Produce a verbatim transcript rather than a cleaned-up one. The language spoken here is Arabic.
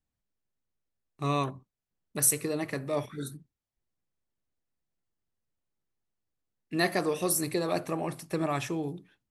اه، بس كده نكد بقى وحزن. نكد وحزن كده بقى طالما قلت تامر عاشور.